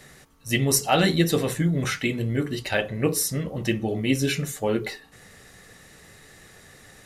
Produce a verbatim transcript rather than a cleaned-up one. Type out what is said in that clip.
Sie muss alle ihr zur Verfügung stehenden Möglichkeiten nutzen und dem burmesischen Volk